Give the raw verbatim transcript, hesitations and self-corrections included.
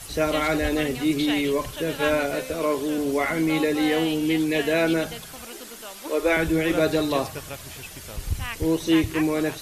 سار على نهجه واقتفى أثره وعمل ليوم الندامة. وبعد عباد الله، أوصيكم ونفسي